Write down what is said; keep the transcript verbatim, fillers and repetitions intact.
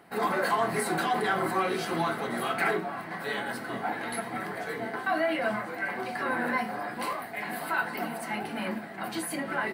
Calm, listen, calm down before I unleash the wife on you, okay? Yeah, that's cool. Oh, there you are. You're coming with me. Fuck that you've taken in. I've just seen a bloke.